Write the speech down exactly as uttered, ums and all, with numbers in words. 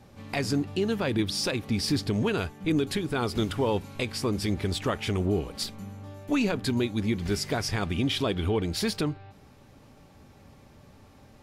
as an Innovative Safety System winner in the two thousand twelve Excellence in Construction Awards. We hope to meet with you to discuss how the insulated hoarding system